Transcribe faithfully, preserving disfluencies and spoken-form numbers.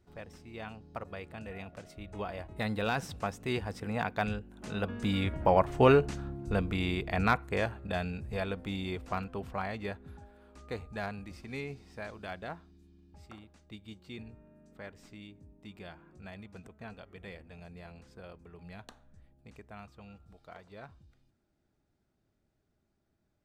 versi yang perbaikan dari yang versi dua ya. Yang jelas pasti hasilnya akan lebih powerful, lebih enak ya, dan ya lebih fun to fly aja. Oke, dan di sini saya udah ada si DigiJin versi tiga. Nah, ini bentuknya agak beda ya dengan yang sebelumnya. Ini kita langsung buka aja.